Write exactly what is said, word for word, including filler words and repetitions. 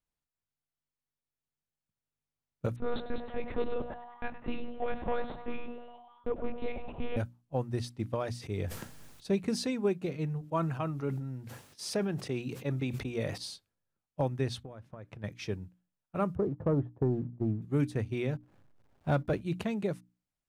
But first, just take a look at the Wi-Fi speed that we're getting here on this device here. So you can see we're getting one hundred seventy megabits per second on this Wi-Fi connection. And I'm pretty close to the router here. Uh, but you can get